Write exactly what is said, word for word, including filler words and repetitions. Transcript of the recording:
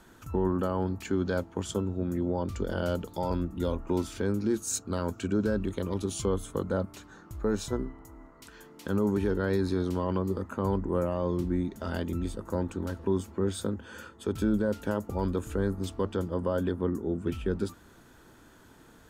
scroll down to that person whom you want to add on your close friends list. Now to do that, you can also search for that person, and over here guys, here's my another account where I will be adding this account to my close person. So to do that, tap on the friends list button available over here. This